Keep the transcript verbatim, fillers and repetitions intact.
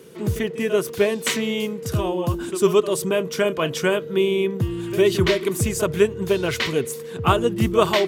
Fehlt dir das Benzin, Trauer, so wird aus Mem Tramp ein Tramp-Meme. Welche Wack-M Cs erblinden, wenn er spritzt? Alle, die behaupten,